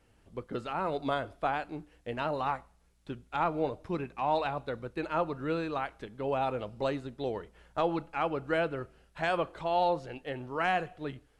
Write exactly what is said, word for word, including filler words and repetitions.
because I don't mind fighting, and I like to, I want to put it all out there, but then I would really like to go out in a blaze of glory. I would I would rather have a cause and, and radically